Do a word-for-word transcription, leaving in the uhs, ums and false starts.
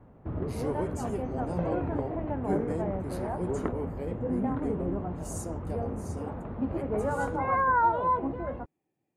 Je retire mon amendement, de même que je retirerai le numéro huit cent quarante-cinq rectifié.